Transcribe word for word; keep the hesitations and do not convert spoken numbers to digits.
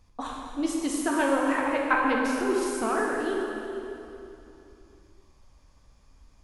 Oh, Mister Cyril, I, I, I'm so sorry.